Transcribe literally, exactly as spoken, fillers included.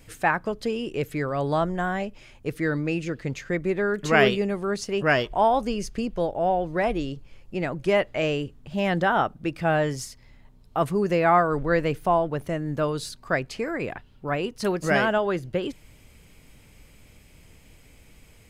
faculty, if you're alumni, if you're a major contributor to right. a university, right. all these people already, you know, get a hand up because of who they are or where they fall within those criteria, right? So it's right. not always based